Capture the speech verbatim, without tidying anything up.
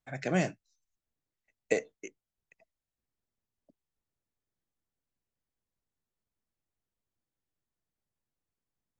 احنا كمان إيه،